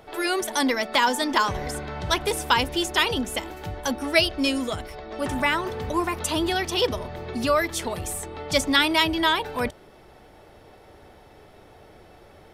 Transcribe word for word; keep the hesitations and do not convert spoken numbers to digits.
Rooms under one thousand dollars, like this five-piece dining set. A great new look with round or rectangular table. Your choice. Just nine ninety-nine or